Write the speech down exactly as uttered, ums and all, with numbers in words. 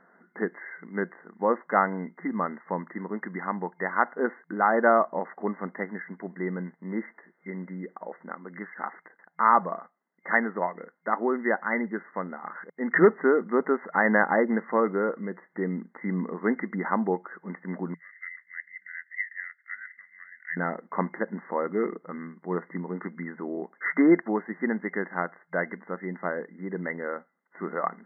Pitch mit Wolfgang Kielmann vom Team Rünkeby Hamburg, der hat es leider aufgrund von technischen Problemen nicht in die Aufnahme geschafft. Aber keine Sorge, da holen wir einiges von nach. In Kürze wird es eine eigene Folge mit dem Team Rünkeby Hamburg und dem guten in einer kompletten Folge, ähm, wo das Team Rünkeby so steht, wo es sich hin entwickelt hat. Da gibt es auf jeden Fall jede Menge zu hören.